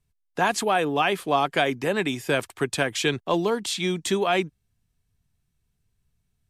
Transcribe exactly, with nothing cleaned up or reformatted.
That's why LifeLock Identity Theft Protection alerts you to identity